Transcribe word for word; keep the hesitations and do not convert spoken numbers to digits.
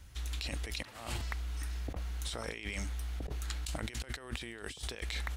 Can't pick him up. So I ate him. I'll get back over to your stick.